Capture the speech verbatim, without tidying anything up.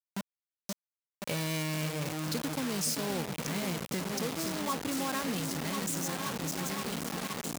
É, tudo começou, né, teve todo um aprimoramento, né, nessas etapas, mas enfim,